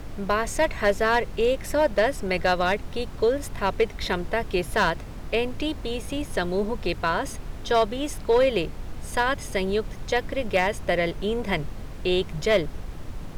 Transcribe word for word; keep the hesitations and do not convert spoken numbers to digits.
बासठ हजार एक सौ दस मेगावाट की कुल स्थापित क्षमता के साथ एन टी पी सी समूह के पास चौबीस कोयले, सात संयुक्त चक्र गैस तरल ईंधन, एक जल